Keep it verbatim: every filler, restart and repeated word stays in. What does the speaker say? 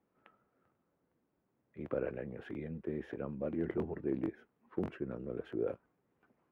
Y para el año siguiente serán varios los burdeles funcionando en la ciudad.